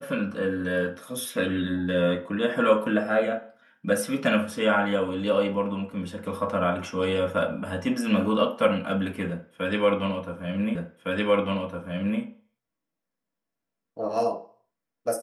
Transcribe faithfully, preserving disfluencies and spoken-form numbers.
ال- التخصص ال- الكلية حلوة وكل حاجة، بس في تنافسية عالية، وال إيه آي برضه ممكن بيشكل خطر عليك شوية، فهتبذل مجهود أكتر من قبل كده. فدي برضه نقطة، فاهمني؟ فدي برضه نقطة، فاهمني؟ اه، بس